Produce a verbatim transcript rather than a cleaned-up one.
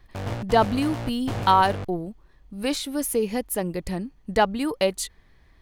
W P R O ਵਿਸ਼ਵ ਸਿਹਤ ਸੰਗਠਨ ਡਬਲਿਊ ਐੱਚ